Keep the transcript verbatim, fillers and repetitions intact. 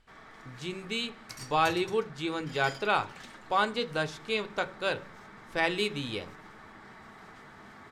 जिं'दी बालीवुड जीवन-जातरा पंज दशकें तक्कर फैली दी ऐ।